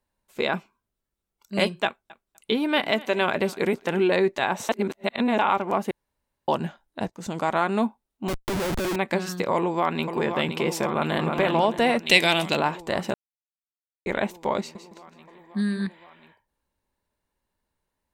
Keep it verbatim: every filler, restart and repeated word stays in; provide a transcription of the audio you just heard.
Niin. Että ihme, että ne on edes yrittänyt löytää sitä, ennen arvoa on, että kun se on karannut. Mutta se on todennäköisesti ollut vaan niin kuin jotenkin sellainen pelote, ettei kannata lähteä sieltä kiireistä pois. Mm.